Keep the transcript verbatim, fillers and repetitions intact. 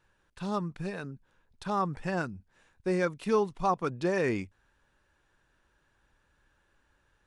Tom Pen, Tom Pen, they have killed Papa Day.